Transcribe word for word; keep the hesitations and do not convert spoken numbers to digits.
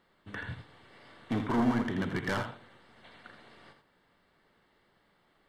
improvement in बेटा